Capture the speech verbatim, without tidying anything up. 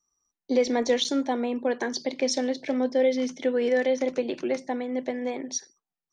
Les majors són també importants perquè són les promotores i distribuïdores de pel·lícules també independents.